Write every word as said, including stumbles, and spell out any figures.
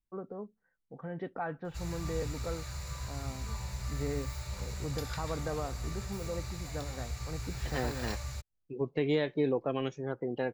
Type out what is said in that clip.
বলতো ওখানে যে কালচার সম্বন্ধে, লোকাল যে ওদের খাবার দাবার, ওদের সম্বন্ধে অনেক কিছু জানা যায়, অনেক কিছু শেখা হ্যাঁ যায়। হ্যাঁ, ঘুরতে গিয়ে আর কি লোকাল মানুষের সাথে ইন্টারাক্ট